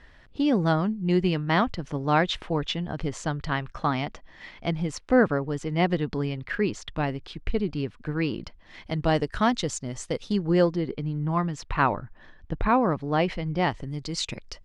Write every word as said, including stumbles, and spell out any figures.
He alone knew the amount of the large fortune of his sometime client, and his fervor was inevitably increased by the cupidity of greed, and by the consciousness that he wielded an enormous power, the power of life and death in the district.